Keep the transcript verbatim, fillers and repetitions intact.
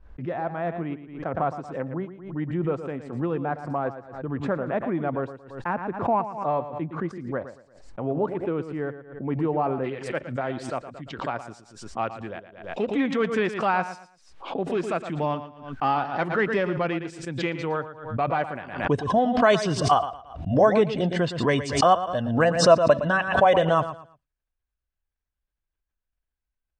to get at my equity kind of process and re redo those things to really maximize the return on equity numbers at the cost of increasing risk. And we'll look at those here when we do a lot of the expected value stuff in future classes uh, to do that. Hope you enjoyed today's class. Hopefully it's not too long. Uh, have a great day, everybody. This has been James Orr. Bye-bye for now. With home prices up, mortgage interest rates up, and rents up, but not quite enough